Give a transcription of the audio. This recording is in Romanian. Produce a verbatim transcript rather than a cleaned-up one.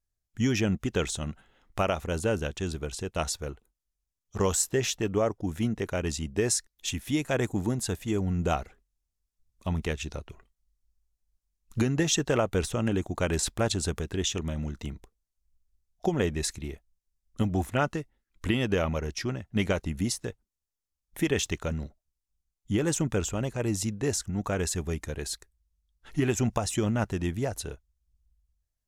Eugene Peterson parafrazează acest verset astfel: rostește doar cuvinte care zidesc și fiecare cuvânt să fie un dar. Am încheiat citatul. Gândește-te la persoanele cu care îți place să petreci cel mai mult timp. Cum le-ai descrie? Îmbufnate? Pline de amărăciune? Negativiste? Firește că nu. Ele sunt persoane care zidesc, nu care se văicăresc. Ele sunt pasionate de viață.